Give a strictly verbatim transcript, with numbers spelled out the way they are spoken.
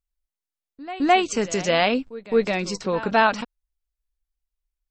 Later today, we're going to talk about